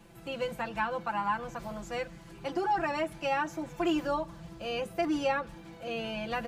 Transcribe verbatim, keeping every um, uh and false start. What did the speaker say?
Steven Salgado para darnos a conocer el duro revés que ha sufrido eh, este día eh, la